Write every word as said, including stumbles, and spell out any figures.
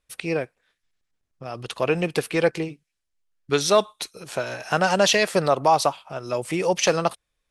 تفكيرك. بتقارني بتفكيرك ليه؟ بالظبط. فانا انا شايف ان اربعه صح. لو في اوبشن اللي انا